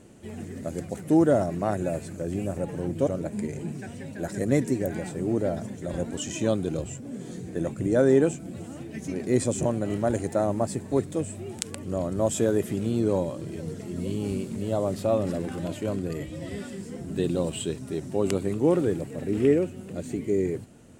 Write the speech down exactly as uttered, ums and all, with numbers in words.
Las de postura, más las gallinas reproductoras, son las que, la genética que asegura la reposición de los, de los criaderos. Esos son animales que estaban más expuestos. No, no se ha definido ni, ni avanzado en la vacunación de, de los este, pollos de engorde, de los parrilleros, así que